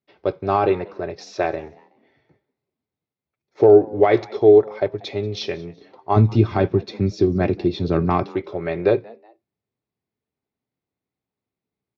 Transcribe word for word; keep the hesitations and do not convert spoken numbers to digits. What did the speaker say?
but not in a clinic setting. For white coat hypertension, antihypertensive medications are not recommended.